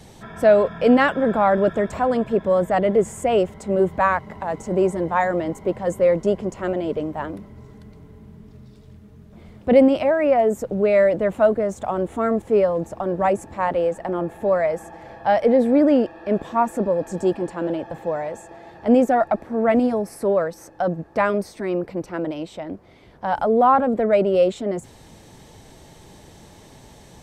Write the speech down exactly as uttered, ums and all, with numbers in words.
So in that regard, what they're telling people is that it is safe to move back uh, to these environments because they are decontaminating them. But in the areas where they're focused on farm fields, on rice paddies, and on forests, uh, it is really impossible to decontaminate the forests. And these are a perennial source of downstream contamination. Uh, a lot of the radiation is